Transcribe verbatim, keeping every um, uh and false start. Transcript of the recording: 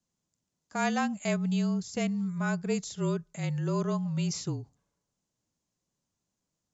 Kallang Avenue, Saint Margaret's Road and Lorong Mesu.